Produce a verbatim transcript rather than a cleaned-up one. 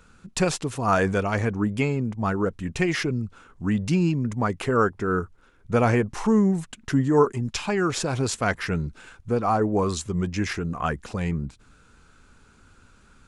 testify that I had regained my reputation, redeemed my character, that I had proved to your entire satisfaction that I was the magician I claimed.